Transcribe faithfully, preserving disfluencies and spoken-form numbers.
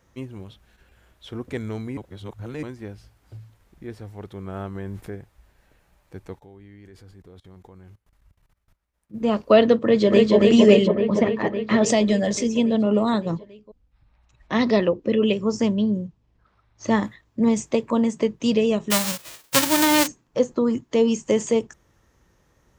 mismos, solo que no mismo que son consecuencias. Y desafortunadamente te tocó vivir esa situación con él. De acuerdo, pero yo le digo, vívelo, o sea, a, a, o sea, yo no le estoy diciendo no lo haga, hágalo, pero lejos de mí, o sea, no esté con este tire y afloje. ¿Alguna vez estuve, te viste sexo